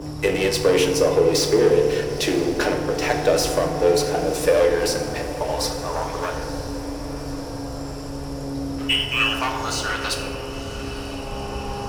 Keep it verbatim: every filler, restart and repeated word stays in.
in the inspirations of the Holy Spirit to kind of protect us from those kind of failures and pitfalls along the way. If I'm a listener at this point,